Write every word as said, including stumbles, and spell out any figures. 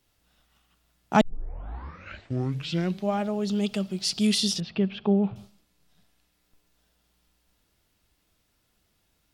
I, for example, I'd always make up excuses to skip school.